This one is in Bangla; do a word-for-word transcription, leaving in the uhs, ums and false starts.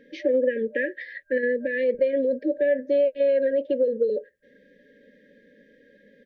সংগ্রামটা বা এদের মধ্যকার যে মানে কি বলবো